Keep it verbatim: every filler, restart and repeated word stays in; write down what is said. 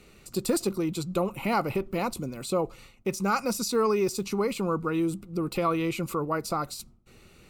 statistically just don't have a hit batsman there. So it's not necessarily a situation where Abreu's the retaliation for a White Sox